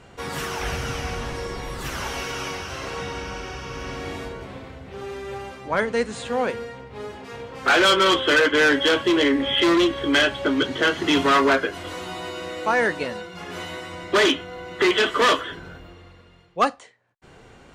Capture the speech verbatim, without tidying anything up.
Why are they destroyed? I don't know, sir. They're adjusting their shielding to match the intensity of our weapons. Fire again. Wait, they just cooked. What?